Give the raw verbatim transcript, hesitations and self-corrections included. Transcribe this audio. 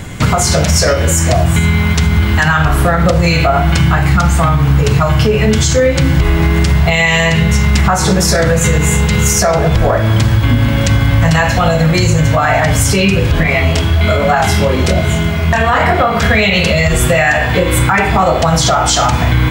customer service skills. And I'm a firm believer. I come from the healthcare industry, and customer service is so important. And that's one of the reasons why I've stayed with Cranny for the last four years. What I like about Cranny is that it's, I call it one-stop shopping.